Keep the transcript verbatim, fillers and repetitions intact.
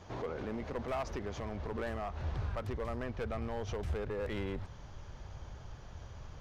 Le microplastiche sono un problema particolarmente dannoso per i